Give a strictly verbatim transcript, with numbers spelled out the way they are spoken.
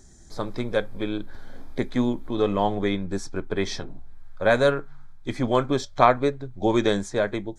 something that will take you to the long way in this preparation. Rather, if you want to start with, go with the N C E R T book.